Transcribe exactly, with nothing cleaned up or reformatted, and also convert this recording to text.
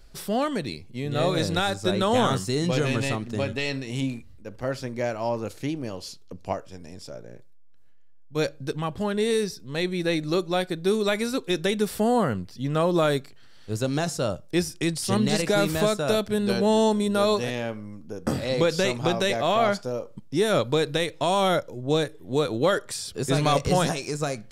Deformity, you know, yeah, it's not it's the like norm. Down syndrome or something. But then he, the person got all the female parts in the inside of it. But th my point is, maybe they look like a dude. Like it's it, they deformed, you know, like it was a mess up. It's it's some just got fucked up, up in the, the womb, you know. The damn, the, the eggs but they but they are yeah, but they are what what works. It's is like my a, point. It's like, it's like